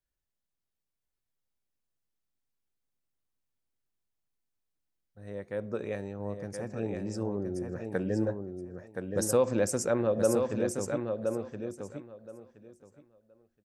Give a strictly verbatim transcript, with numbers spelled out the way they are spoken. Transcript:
هي كانت ض- يعني هو كان ساعتها الانجليز هم اللي محتليننا، بس هو في الاساس امن قدام الخليل والتوفيق.